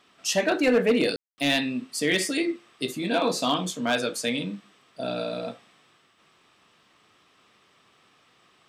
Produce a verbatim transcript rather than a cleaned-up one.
check out the other videos. And seriously, if you know songs from Rise Up Singing, uh,